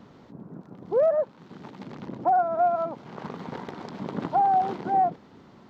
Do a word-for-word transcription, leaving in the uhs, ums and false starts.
Woo! Oh! Oh, crap!